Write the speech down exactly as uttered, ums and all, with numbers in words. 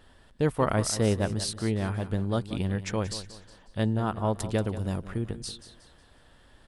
Therefore I say that Miss Greenow had been lucky in her choice, and not altogether without prudence.